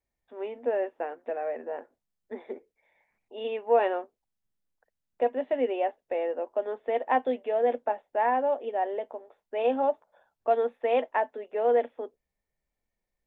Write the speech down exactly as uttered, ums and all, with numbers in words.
Muy interesante, la verdad. Y bueno, ¿qué preferirías, Pedro? ¿Conocer a tu yo del pasado y darle consejos? ¿Conocer a tu yo del futuro?